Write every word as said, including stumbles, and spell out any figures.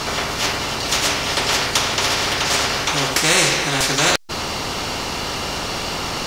Okay, and after that